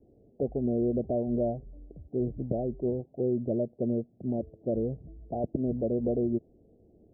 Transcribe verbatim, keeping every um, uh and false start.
तो को मैं ये बताऊंगा कि इस भाई को कोई गलत कमेंट मत करे। आपने बड़े बड़े